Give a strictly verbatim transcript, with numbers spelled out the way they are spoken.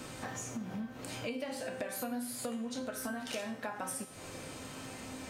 Uh-huh. Estas personas son muchas personas que han capacitado